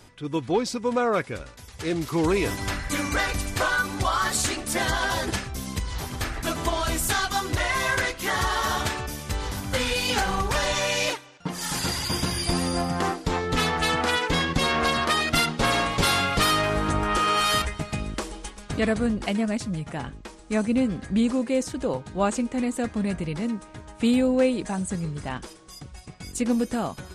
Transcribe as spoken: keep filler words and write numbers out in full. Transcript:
to the Voice of America in Korean. Direct from Washington, the Voice of America, V O A. 여러분 안녕하십니까? 여기는 미국의 수도 워싱턴에서 보내드리는 브이오에이 방송입니다. 지금부터